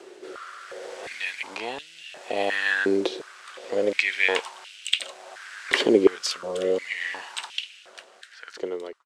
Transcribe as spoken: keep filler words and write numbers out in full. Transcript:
again, and I'm gonna give it, I'm just gonna give it some room here. So it's gonna like